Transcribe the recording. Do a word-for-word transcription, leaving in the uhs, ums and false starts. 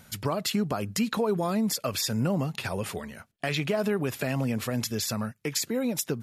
It's brought to you by Decoy Wines of Sonoma, California. As you gather with family and friends this summer, experience the